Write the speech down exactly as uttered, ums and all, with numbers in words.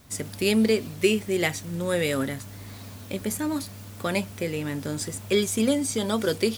septiembre desde las nueve horas. Empezamos con este lema entonces: el silencio no protege,